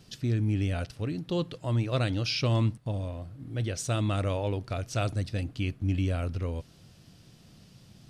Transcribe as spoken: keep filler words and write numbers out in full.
fél milliárd forintot, ami arányosan a megye számára allokált száznegyvenkét milliárdra